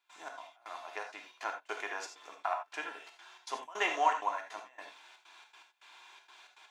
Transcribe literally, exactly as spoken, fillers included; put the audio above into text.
you know, I don't know, I guess he kind of took it as an opportunity. So Monday morning when I come in,